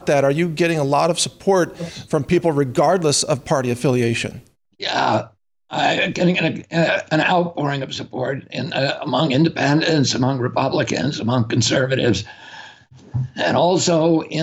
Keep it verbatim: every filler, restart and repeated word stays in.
that? Are you getting a lot of support from people regardless of party affiliation? Yeah, I'm getting an, an outpouring of support in, uh, among independents, among Republicans, among conservatives, and also in